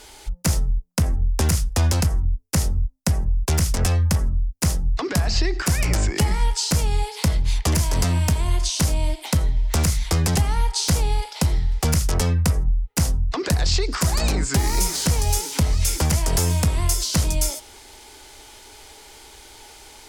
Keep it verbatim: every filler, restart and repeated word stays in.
I'm batshit crazy. Bad shit, bad shit, bad shit. I'm batshit crazy. Bad shit, bad shit.